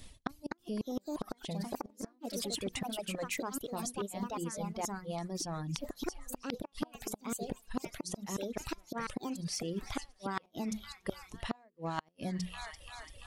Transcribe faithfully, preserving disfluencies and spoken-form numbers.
Questions. This is returned from a trusty trusties and days and the Amazon. Presidency, Paraguay, and Paraguay, and